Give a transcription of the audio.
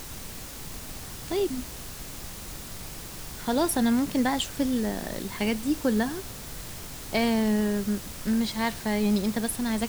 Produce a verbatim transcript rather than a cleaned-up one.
طيب خلاص أنا ممكن بقى أشوف ال الحاجات دي كلّها. آمم، مش عارفة يعني أنت بس أنا عايزاك